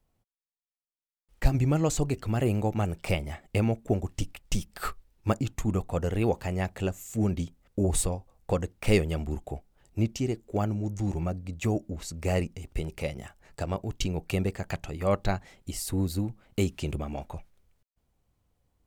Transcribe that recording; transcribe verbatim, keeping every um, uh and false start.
Kambi maloso gik maringo man Kenya e mokwongo Tik-Tik ma itudo kod riwo kanyakla fuondi uso kod keyo nyamburko. Nitiere kwan modhuro mag jo us gari e piny Kenya, kama oting'o kembe kaka Toyota, Isuzu e kind mamoko.